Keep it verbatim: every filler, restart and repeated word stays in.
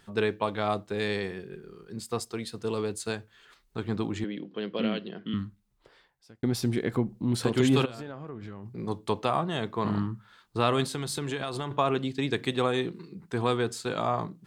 dry plakáty, Insta Stories a tyhle věci, tak mě to uživí úplně parádně. Mm. Mm. Taky myslím, že jako musel to jít hrozně nahoru, že jo? No totálně, jako no. Mm. Zároveň si myslím, že já znám pár lidí, kteří taky dělají tyhle věci a